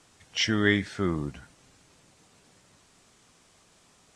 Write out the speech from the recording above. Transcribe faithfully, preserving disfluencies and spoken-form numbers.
Chewy food.